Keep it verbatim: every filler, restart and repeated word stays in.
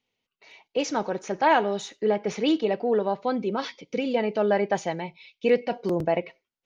Esmakordselt ajaloos ületas riigile kuuluva fondi maht triljoni dollari taseme, kirjutab Bloomberg.